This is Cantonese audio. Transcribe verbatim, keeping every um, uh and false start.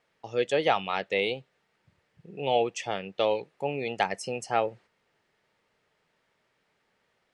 我去咗油麻地奧翔道公園打韆鞦